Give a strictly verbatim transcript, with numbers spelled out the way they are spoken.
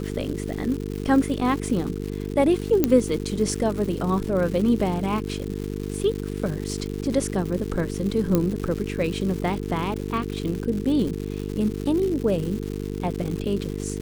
of things, then, comes the axiom that if you visit to discover the author of any bad action, seek first to discover the person to whom the perpetration of that bad action could be, in any way, advantageous.